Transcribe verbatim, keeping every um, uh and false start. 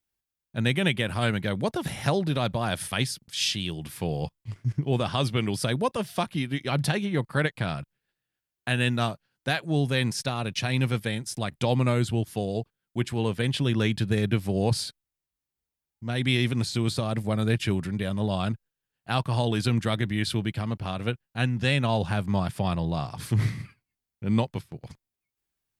And they're going to get home and go, what the hell did I buy a face shield for? Or the husband will say, what the fuck are you doing? I'm taking your credit card. And then uh, that will then start a chain of events, like dominoes will fall, which will eventually lead to their divorce, maybe even the suicide of one of their children down the line. Alcoholism, drug abuse will become a part of it. And then I'll have my final laugh. And not before.